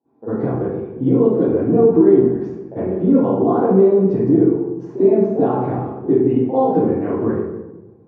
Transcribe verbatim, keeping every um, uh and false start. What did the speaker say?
Your company, you look for the no-brainers. And if you have a lot of mailing to do, Stamps dot com is the ultimate no-brainer.